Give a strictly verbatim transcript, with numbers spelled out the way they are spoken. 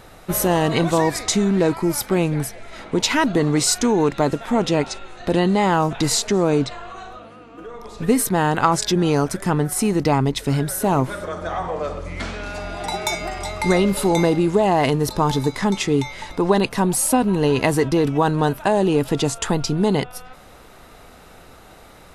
Concern involves two local springs, which had been restored by the project but are now destroyed. This man asked Jamil to come and see the damage for himself. Rainfall may be rare in this part of the country, but when it comes suddenly, as it did one month earlier for just twenty minutes,